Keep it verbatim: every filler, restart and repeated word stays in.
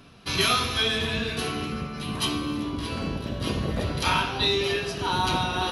Young man, high.